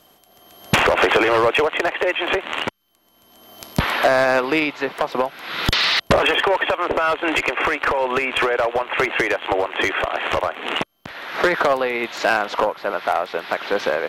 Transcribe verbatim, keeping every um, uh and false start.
Officer Lima, roger. What's your next agency? Uh, Leeds, if possible. Roger, Squawk seven thousand. You can free call Leeds radar one three three point one two five. Bye bye. Free call Leeds and Squawk seven thousand. Thanks for the service.